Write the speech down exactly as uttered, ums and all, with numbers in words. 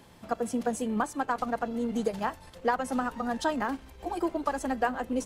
Kapansin-pansing mas matapang na paninindigan niya laban sa mga hakbangan China kung ikukumpara sa nagdaang administrasyon.